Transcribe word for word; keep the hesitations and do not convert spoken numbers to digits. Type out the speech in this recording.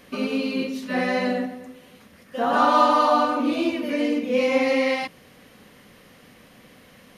Kto mi wybierze?